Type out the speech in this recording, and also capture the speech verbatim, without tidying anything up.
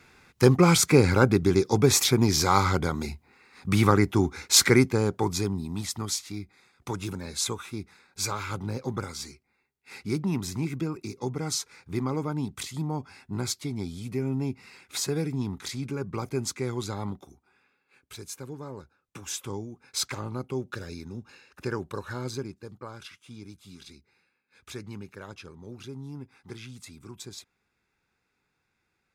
Templářské hrady byly obestřeny záhadami. Bývaly tu skryté podzemní místnosti, podivné sochy, záhadné obrazy. Jedním z nich byl i obraz vymalovaný přímo na stěně jídelny v severním křídle Blatenského zámku. Představoval pustou, skalnatou krajinu, kterou procházeli templářští rytíři. Před nimi kráčel mouřenín, držící v ruce